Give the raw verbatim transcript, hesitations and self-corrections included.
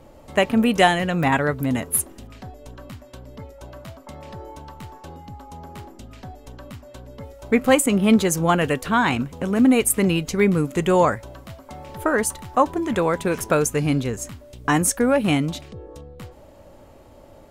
that can be done in a matter of minutes. Replacing hinges one at a time eliminates the need to remove the door. First, open the door to expose the hinges. Unscrew a hinge